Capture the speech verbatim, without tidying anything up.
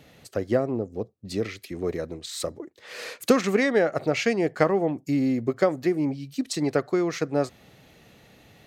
постоянно вот держит его рядом с собой. В то же время отношение к коровам и быкам в Древнем Египте не такое уж однозначное.